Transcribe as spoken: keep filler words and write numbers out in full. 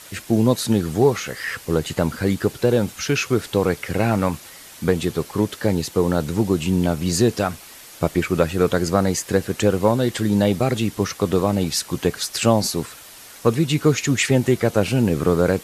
W północnych Włoszech poleci tam helikopterem w przyszły wtorek rano. Będzie to krótka, niespełna dwugodzinna wizyta. Papież uda się do tak zwanej strefy czerwonej, czyli najbardziej poszkodowanej wskutek wstrząsów. Odwiedzi kościół świętej Katarzyny w Rovereto